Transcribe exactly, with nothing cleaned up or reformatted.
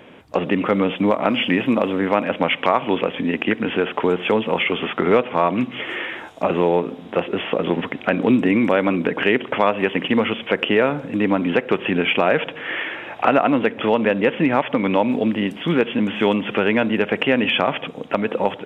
Also dem können wir uns nur anschließen. Also wir waren erstmal sprachlos, als wir die Ergebnisse des Koalitionsausschusses gehört haben. Also das ist also ein Unding, weil man begräbt quasi jetzt den Klimaschutz im Verkehr, indem man die Sektorziele schleift. Alle anderen Sektoren werden jetzt in die Haftung genommen, um die zusätzlichen Emissionen zu verringern, die der Verkehr nicht schafft, damit auch